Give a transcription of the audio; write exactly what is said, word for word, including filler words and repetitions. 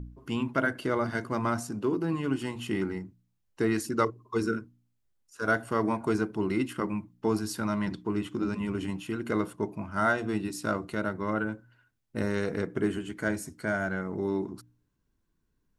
Pim para que ela reclamasse do Danilo Gentili. Teria sido alguma coisa. Será que foi alguma coisa política, algum posicionamento político do Danilo Gentili que ela ficou com raiva e disse, ah, eu quero agora é, é, prejudicar esse cara? Ou